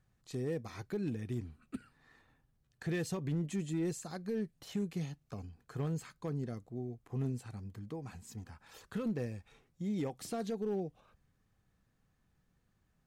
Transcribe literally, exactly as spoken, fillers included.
제의 막을 내린, 그래서 민주주의의 싹을 틔우게 했던 그런 사건이라고 보는 사람들도 많습니다. 그런데 이 역사적으로